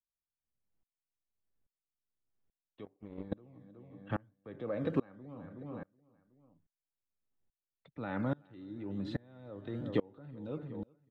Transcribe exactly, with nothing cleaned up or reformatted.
Chục nè, đúng rồi, đúng rồi. Học về cơ bản cách làm đúng không? Đúng không? Cách làm á thì ví dụ mình sẽ đầu tiên chuột á thì mình ướp thì mình